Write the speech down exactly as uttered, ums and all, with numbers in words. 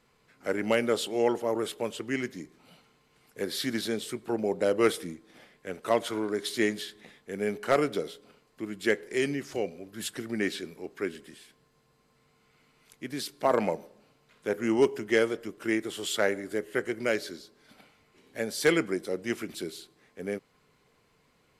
I remind us all of our responsibility as citizens to promote diversity and cultural exchange and encourage us to reject any form of discrimination or prejudice. It is paramount that we work together to create a society that recognizes and celebrates our differences and